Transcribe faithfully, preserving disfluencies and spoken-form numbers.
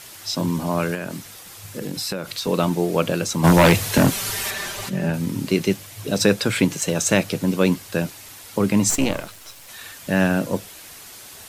som har eh, sökt sådan vård eller som har varit eh, det, det, alltså jag törs inte säga säkert, men det var inte organiserat. Eh, och